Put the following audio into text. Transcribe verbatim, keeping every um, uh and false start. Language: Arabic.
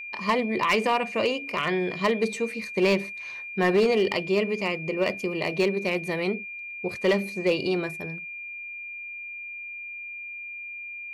هل عايزة أعرف رأيك عن هل بتشوفي اختلاف ما بين الأجيال بتاعت دلوقتي والأجيال بتاعت زمان، واختلاف زي ايه مثلا؟